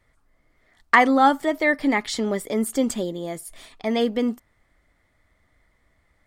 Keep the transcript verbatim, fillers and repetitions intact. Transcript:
I love that their connection was instantaneous, and they've been